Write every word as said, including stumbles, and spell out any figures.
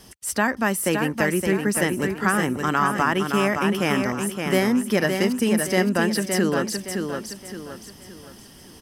Start by saving thirty-three percent with Prime on all body care and candles. Then get a fifteen stem bunch of tulips.